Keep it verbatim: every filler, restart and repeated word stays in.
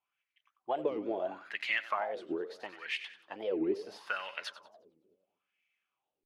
One by one, the campfires were extinguished, and the oasis fell as cold.